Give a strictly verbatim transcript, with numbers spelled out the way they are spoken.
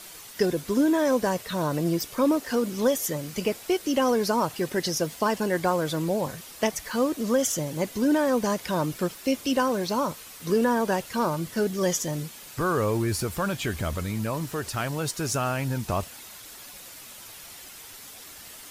Go to Blue Nile dot com and use promo code LISTEN to get fifty dollars off your purchase of five hundred dollars or more. That's code LISTEN at Blue Nile dot com for fifty dollars off. Blue Nile dot com, code LISTEN. Burrow is a furniture company known for timeless design and thought.